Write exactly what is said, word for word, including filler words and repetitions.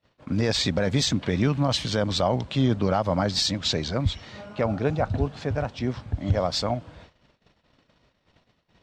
Nesse brevíssimo período, nós fizemos algo que durava mais de cinco, seis anos, que é um grande acordo federativo em relação